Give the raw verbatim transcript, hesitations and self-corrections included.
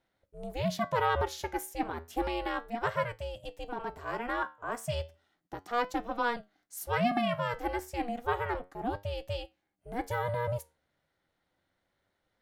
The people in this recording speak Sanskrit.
निवेशपरामर्शकस्य माध्यमेन व्यवहरति इति मम धारणा आसीत्, तथा च भवान् स्वयमेव धनस्य निर्वहणं करोति इति न जानामि।